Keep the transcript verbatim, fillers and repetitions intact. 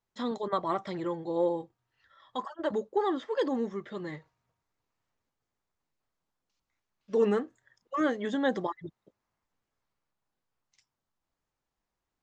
찬 거나 마라탕 이런 거. 아 근데 먹고 나면 속이 너무 불편해. 너는? 너는 요즘에도 많이 먹어?